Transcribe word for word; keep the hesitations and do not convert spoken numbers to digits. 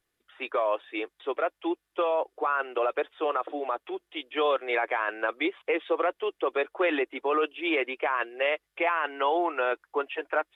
psicosi, soprattutto quando la persona fuma tutti i giorni la cannabis e soprattutto per quelle tipologie di canne che hanno una concentrazione